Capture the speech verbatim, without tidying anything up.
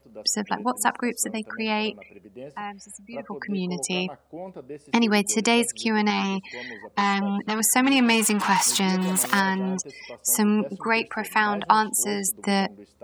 sort of like WhatsApp groups that they create. Um, so it's a beautiful community. Anyway, today's Q and A, um, there were so many amazing questions and some great profound answers that